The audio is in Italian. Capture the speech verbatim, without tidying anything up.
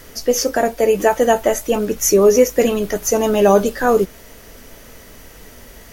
spesso caratterizzate da testi ambiziosi e sperimentazione melodica originale.